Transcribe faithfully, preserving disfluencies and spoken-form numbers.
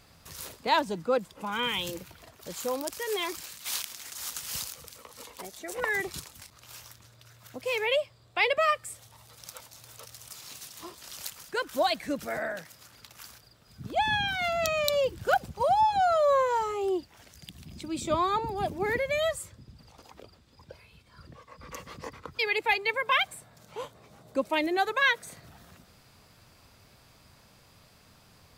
That was a good find. Let's show them what's in there. That's your word. Okay, ready? Find a box. Good boy, Cooper. Yay! Good boy! Should we show them what word it is? There you go. You ready to find a different box? Go find another box.